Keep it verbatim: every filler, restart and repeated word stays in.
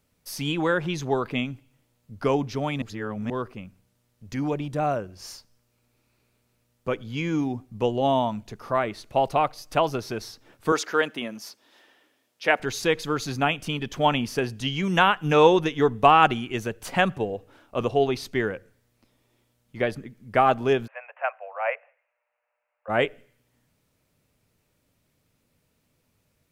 See where he's working. Go join him. Zero working. Do what he does. But you belong to Christ. Paul talks, tells us this. First Corinthians chapter six, verses nineteen to twenty says, do you not know that your body is a temple of the Holy Spirit? You guys, God lives in the temple, right? Right?